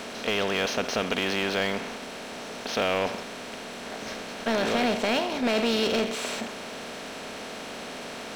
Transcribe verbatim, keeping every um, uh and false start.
alias that somebody's using. So. Well, if anything, maybe it's